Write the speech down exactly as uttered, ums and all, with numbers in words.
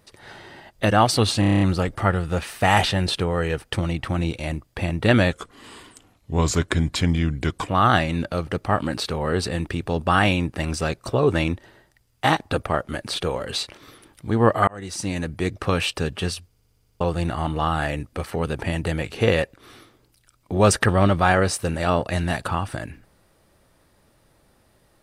It also seems like part of the fashion story of twenty twenty and pandemic was a continued decline of department stores and people buying things like clothing at department stores. We were already seeing a big push to just clothing online before the pandemic hit. Was coronavirus the nail in that coffin?